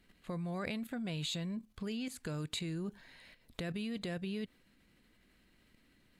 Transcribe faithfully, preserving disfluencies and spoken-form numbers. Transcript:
For more information, please go to w w w